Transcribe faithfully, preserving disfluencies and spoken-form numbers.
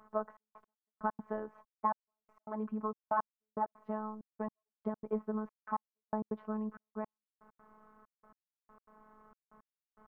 books, classes. That's why so many people thought that Stone, Stone is the most popular language learning program.